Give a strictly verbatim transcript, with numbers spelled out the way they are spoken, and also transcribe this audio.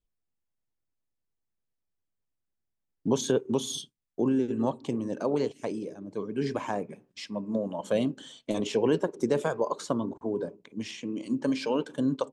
بص بص، قول للموكل من الاول الحقيقه، ما توعدوش بحاجه مش مضمونه، فاهم؟ يعني شغلتك تدافع باقصى مجهودك، مش م- انت مش شغلتك ان انت